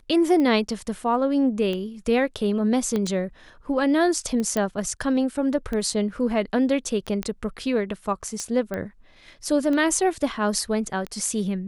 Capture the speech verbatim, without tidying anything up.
In the night of the following day there came a messenger, who announced himself as coming from the person who had undertaken to procure the fox's liver. So the master of the house went out to see him.